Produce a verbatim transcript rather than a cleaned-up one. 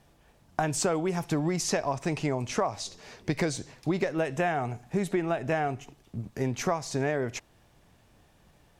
And so we have to reset our thinking on trust, because we get let down. Who's been let down in trust in an area of trust?